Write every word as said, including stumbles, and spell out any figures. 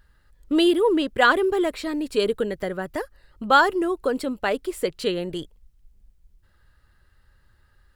మీరు మీ ప్రారంభ లక్ష్యాన్ని చేరుకున్న తర్వాత, బార్ను కొంచెం పైకి సెట్ చేయండి.